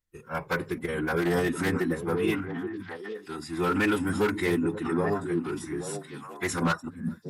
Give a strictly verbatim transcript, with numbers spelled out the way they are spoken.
aparte que la vereda del frente les va bien, entonces, o al menos mejor que lo que le vamos, entonces pesa más, ¿no?